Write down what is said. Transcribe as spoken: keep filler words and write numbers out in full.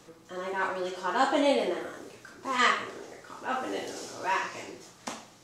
And I got really caught up in it, and then I'd come back, and then I got caught up in it, and then go back, and